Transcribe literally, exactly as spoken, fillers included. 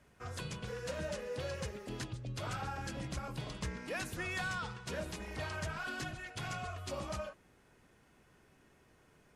Yes, we are. Yes, we are.